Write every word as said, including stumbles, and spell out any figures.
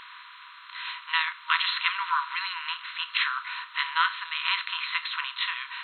Now, I just skimmed over a really neat feature, and that's in the S K six twenty-two.